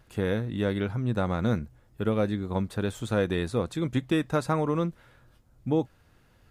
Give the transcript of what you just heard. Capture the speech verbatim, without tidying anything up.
이렇게 이야기를 합니다마는 여러 가지 그 검찰의 수사에 대해서 지금 빅데이터 상으로는 뭐